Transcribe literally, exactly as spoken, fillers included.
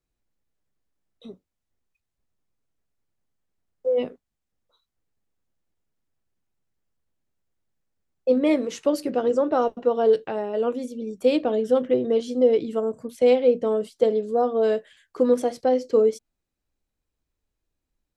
Et, et même, je pense que par exemple, par rapport à, l- à l'invisibilité, par exemple, imagine, euh, il va à un concert et tu as envie d'aller voir euh, comment ça se passe toi aussi.